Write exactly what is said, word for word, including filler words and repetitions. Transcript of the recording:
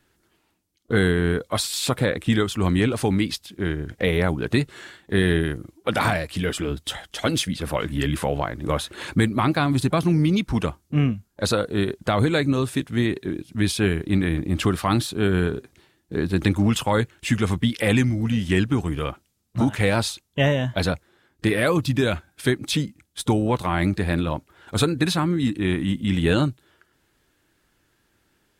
Øh, og så kan Achilleus slå ham ihjel og få mest øh, ære ud af det. Øh, og der har Achilleus slået tonsvis af folk ihjel i forvejen, ikke også? Men mange gange, hvis det er bare sådan nogle miniputter, mm. altså, øh, der er jo heller ikke noget fedt ved, øh, hvis øh, en, en Tour de France, øh, øh, den, den gule trøje, cykler forbi alle mulige hjælperyttere. Who cares? Ja, ja. Altså, det er jo de der fem ti store drenge, det handler om. Og sådan, det er det samme i, øh, i Iliaden.